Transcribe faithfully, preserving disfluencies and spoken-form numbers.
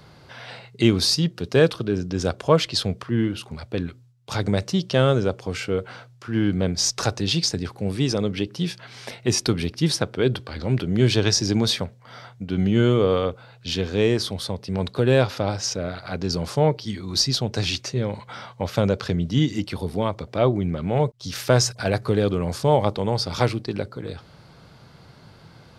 Et aussi peut-être des, des approches qui sont plus, ce qu'on appelle pragmatiques, hein, des approches plus même stratégiques, c'est-à-dire qu'on vise un objectif. Et cet objectif, ça peut être, par exemple, de mieux gérer ses émotions, de mieux euh, gérer son sentiment de colère face à, à des enfants qui eux aussi sont agités en, en fin d'après-midi et qui revoient un papa ou une maman qui, face à la colère de l'enfant, aura tendance à rajouter de la colère.